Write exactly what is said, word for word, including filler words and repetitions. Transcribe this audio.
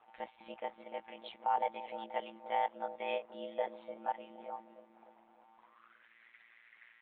Classificazione principale definita all'interno del Silmarillion.